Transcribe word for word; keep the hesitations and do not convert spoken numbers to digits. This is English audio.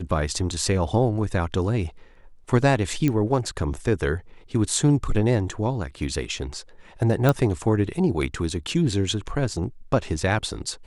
advised him to sail home without delay, for that if he were once come thither, he would soon put an end to all accusations, and that nothing afforded any weight to his accusers at present but his absence.